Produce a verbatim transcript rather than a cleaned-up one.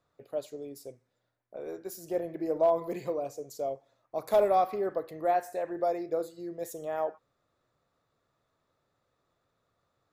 press release, and uh, this is getting to be a long video lesson, so I'll cut it off here, but congrats to everybody, those of you missing out.